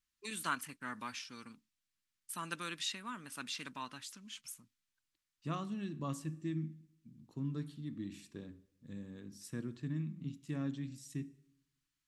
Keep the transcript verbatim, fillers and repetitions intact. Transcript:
Bu yüzden tekrar başlıyorum. Sende böyle bir şey var mı? Mesela bir şeyle bağdaştırmış mısın? Ya az önce bahsettiğim konudaki gibi işte e, serotonin ihtiyacı hissettiğim